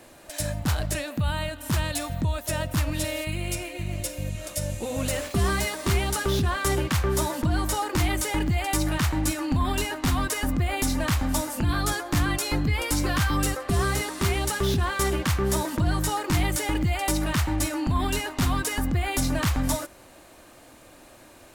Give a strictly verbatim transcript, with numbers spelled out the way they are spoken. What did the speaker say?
Отрывается любовь от земли, улетает в небо шарик. Он был в форме сердечка, ему легко, беспечно. Он знал, это не вечно. Улетает в небо шарик. Он был в форме сердечка, ему легко, беспечно. Он...